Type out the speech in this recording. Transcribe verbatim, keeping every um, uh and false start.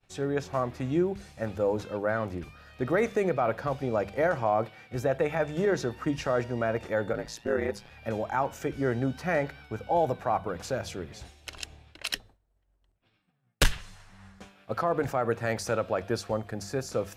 serious harm to you and those around you. The great thing about a company like AirHog is that they have years of pre-charged pneumatic air gun experience and will outfit your new tank with all the proper accessories. A carbon fiber tank setup like this one consists of